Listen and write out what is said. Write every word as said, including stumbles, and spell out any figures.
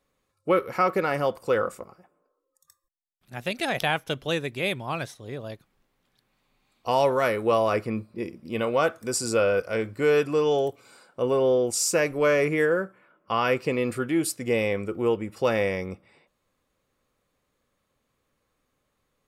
What? How can I help clarify? I think I'd have to play the game, honestly. Like, all right. Well, I can. You know what? This is a, a good little a little segue here. I can introduce the game that we'll be playing.